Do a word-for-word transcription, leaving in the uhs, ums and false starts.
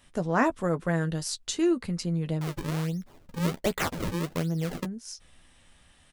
The lap robe round us, too, continued Emmett Blaine, with extra premonitions.